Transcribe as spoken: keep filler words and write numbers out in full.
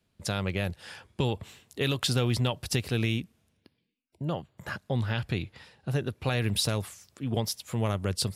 time again. But it looks as though he's not particularly not unhappy. I think the player himself, he wants, from what I've read, some,